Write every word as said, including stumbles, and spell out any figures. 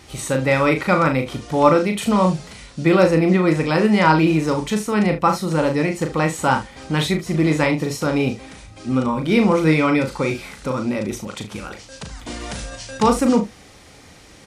i sa devojkama, neki porodično. Bilo je zanimljivo i za gledanje, ali i za učestvovanje, pa su za radionice plesa na Šipci bili zainteresovani mnogi, možda i oni od kojih to ne bismo očekivali. Posebnu